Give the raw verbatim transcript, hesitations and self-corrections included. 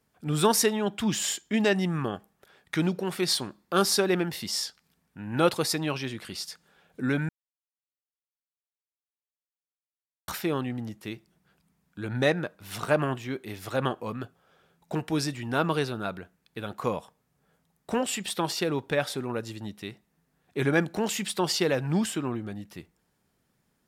Nous enseignons tous unanimement que nous confessons un seul et même Fils, notre Seigneur Jésus-Christ, le parfait en humilité, le même vraiment Dieu et vraiment homme, composé d'une âme raisonnable et d'un corps, consubstantiel au Père selon la divinité, et le même consubstantiel à nous selon l'humanité.